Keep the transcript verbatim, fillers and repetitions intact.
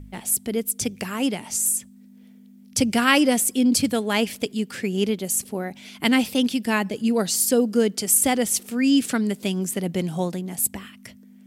us, but it's to guide us, to guide us into the life that you created us for. And I thank you, God, that you are so good to set us free from the things that have been holding us back.